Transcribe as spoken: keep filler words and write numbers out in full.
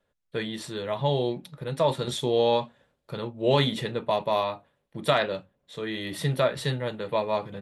的意思，然后可能造成说，可能我以前的爸爸不在了，所以现在现任的爸爸可能